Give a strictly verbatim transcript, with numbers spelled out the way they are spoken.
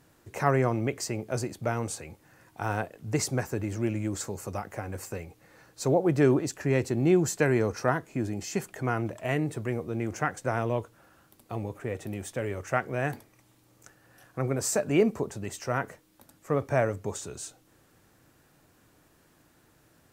Carry on mixing as it's bouncing. Uh, this method is really useful for that kind of thing. So what we do is create a new stereo track using Shift Command N to bring up the new tracks dialog, and we'll create a new stereo track there. And I'm going to set the input to this track from a pair of buses.